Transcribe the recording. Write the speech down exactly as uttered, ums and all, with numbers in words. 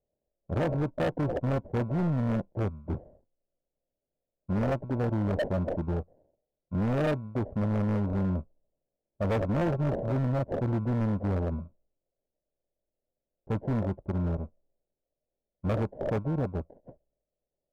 Разве так уж необходим мне отдых? Нет, говорю я сам себе, не отдых мне нужен, а возможность заниматься любимым делом. Каким же, к примеру? Может, в саду работать?